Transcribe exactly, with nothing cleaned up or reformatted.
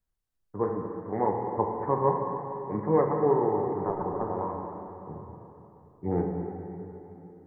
그것이 정말 겹쳐서 엄청난 사고로 된다고 하잖아. 응.